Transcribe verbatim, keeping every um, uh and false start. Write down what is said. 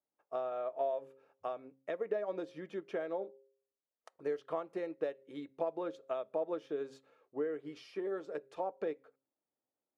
uh, of um, every day on this YouTube channel, there's content that he publish, uh, publishes where he shares a topic